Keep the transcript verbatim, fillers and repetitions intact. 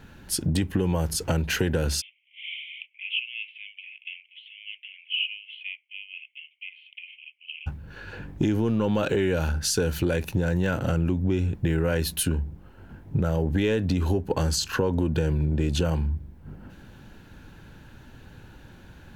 diplomats and traders. Even normal area self like Nyanya and Lugbe, they rise too. Now where the hope and struggle them they jam.